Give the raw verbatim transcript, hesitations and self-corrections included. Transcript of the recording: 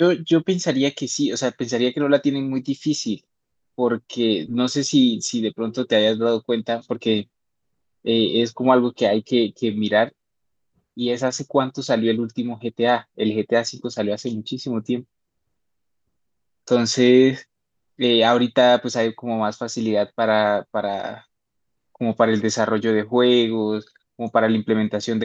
Yo, yo pensaría que sí, o sea, pensaría que no la tienen muy difícil, porque no sé si, si de pronto te hayas dado cuenta, porque eh, es como algo que hay que, que mirar, y es hace cuánto salió el último G T A. El G T A cinco salió hace muchísimo tiempo. Entonces, eh, ahorita pues hay como más facilidad para, para, como para el desarrollo de juegos, como para la implementación